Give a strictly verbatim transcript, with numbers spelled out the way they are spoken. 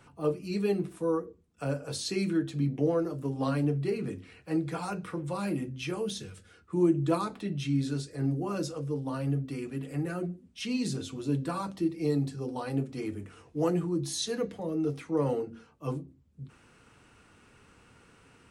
of even for a, a Savior to be born of the line of David. And God provided Joseph, who adopted Jesus and was of the line of David. And now Jesus was adopted into the line of David, one who would sit upon the throne of